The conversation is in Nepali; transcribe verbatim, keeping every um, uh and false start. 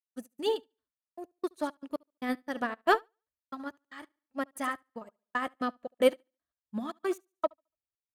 बुझ्छ नि? उनको चलनको क्यान्सरबाट चमत्कारिक रूपमा जाती भएको बारेमा पढेर म त स्तब्ध